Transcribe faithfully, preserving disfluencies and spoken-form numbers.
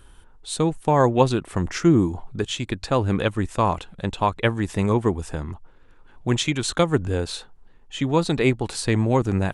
So far was it from true that she could tell him every thought and talk everything over with him. When she discovered this, she wasn't able to say more than that